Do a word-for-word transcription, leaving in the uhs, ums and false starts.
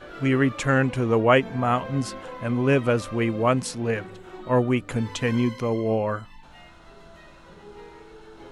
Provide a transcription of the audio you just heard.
We return to the White Mountains and live as we once lived, or we continued the war.